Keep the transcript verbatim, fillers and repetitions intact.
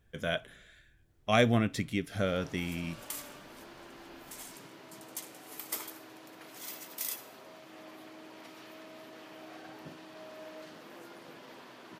that I wanted to give her the